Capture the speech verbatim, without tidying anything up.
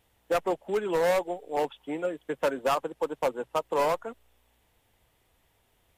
já procure logo uma oficina especializada para ele poder fazer essa troca.